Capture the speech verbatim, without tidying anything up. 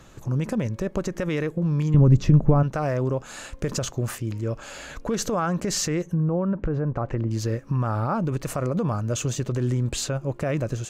economicamente, potete avere un minimo di cinquanta euro per ciascun figlio. Questo anche se non presentate l'I S E E, ma dovete fare la domanda sul sito dell'I N P S, ok? Date sul